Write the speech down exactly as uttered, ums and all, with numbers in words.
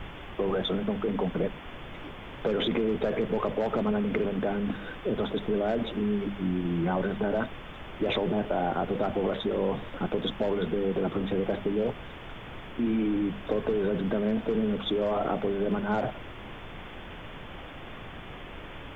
sobre eso en, en concret. Però sí que és veritat que a poc a poc hem anat incrementant els nostres treballs i, i a hores d'ara ja s'ha obert a, a tota la població, a tots els pobles de, de la província de Castelló, i tots els ajuntaments tenen opció a, a poder demanar